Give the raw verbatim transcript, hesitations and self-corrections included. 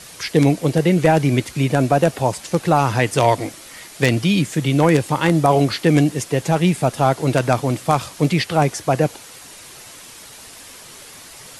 Stimmung unter den Verdi-Mitgliedern bei der Post für Klarheit sorgen. Wenn die für die neue Vereinbarung stimmen, ist der Tarifvertrag unter Dach und Fach und die Streiks bei der